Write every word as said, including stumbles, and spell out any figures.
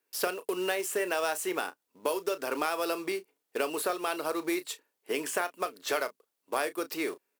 सन् उन्नाइस सय नवासी मा बौद्ध धर्मावलम्बी र मुसलमानहरूबीच हिंसात्मक झडप भएको थियो।